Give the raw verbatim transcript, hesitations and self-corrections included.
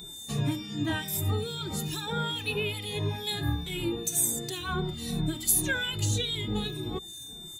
And that foolish party did nothing to stop the destruction of